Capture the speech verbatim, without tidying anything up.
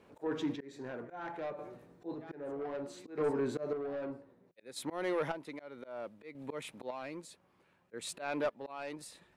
Unfortunately, Jason had a backup, pulled a pin on one, slid over to his other one. This morning we're hunting out of the big bush blinds. They're stand-up blinds.